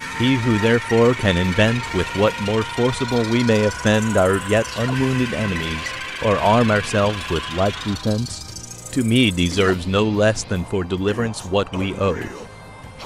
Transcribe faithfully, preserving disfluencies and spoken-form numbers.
He who therefore can invent with what more forcible we may offend our yet unwounded enemies, or arm ourselves with like defense, to me deserves no less than for deliverance what we owe.